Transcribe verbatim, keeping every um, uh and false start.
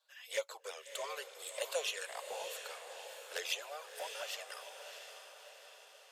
Jako byl toaletní etažér a pohovka, ležela ona žena.